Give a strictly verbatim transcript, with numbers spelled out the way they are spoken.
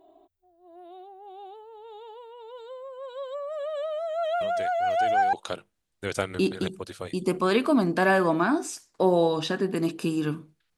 No te, no te lo voy a buscar. Debe estar en, ¿Y, en y, Spotify. y te podré comentar algo más o ya te tenés que ir?